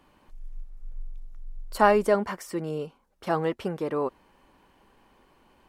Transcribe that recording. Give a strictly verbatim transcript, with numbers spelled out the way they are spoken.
좌의정 박순이 병을 핑계로